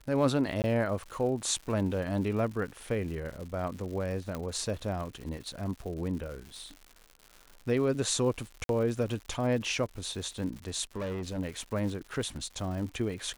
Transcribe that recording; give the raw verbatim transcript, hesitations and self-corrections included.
There was an air of cold splendour and elaborate failure about the wares that were set out in its ample windows. They were the sort of toys that a tired shop assistant displays and explains at Christmas time to exclude